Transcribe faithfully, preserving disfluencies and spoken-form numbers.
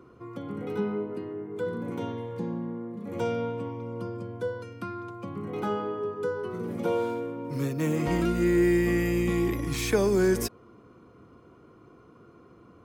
من show it